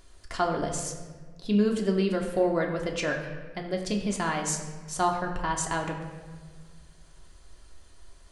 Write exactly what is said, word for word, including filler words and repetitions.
colorless. He moved the lever forward with a jerk, and lifting his eyes, saw her pass out of